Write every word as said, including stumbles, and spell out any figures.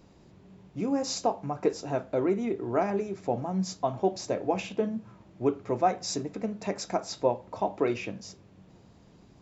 U S stock markets have already rallied for months on hopes that Washington would provide significant tax cuts for corporations